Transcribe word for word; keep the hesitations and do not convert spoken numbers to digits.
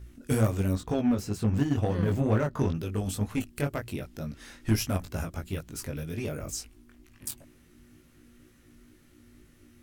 överenskommelse som vi har med våra kunder, de som skickar paketen, hur snabbt det här paketet ska levereras.